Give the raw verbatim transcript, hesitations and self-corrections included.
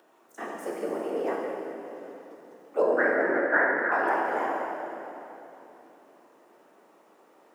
อ่านหนังสือพิมพ์วันนี้หรือยังโดนเอาใหญ่ไปแล้ว